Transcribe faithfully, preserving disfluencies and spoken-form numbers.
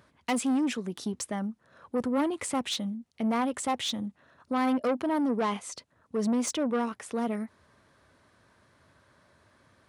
as he usually keeps them, with one exception, and that exception, lying open on the rest, was Mister Brock's letter.